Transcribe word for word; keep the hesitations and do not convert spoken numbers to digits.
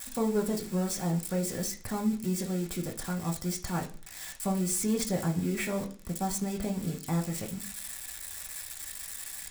Full-rooted words and phrases come easily to the tongue of this type, for he sees the unusual, the fascinating in everything.